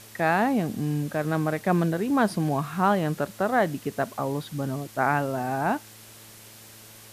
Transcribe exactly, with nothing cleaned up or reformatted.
yang mmm, karena mereka menerima semua hal yang tertera di kitab Allah Subhanahu wa taala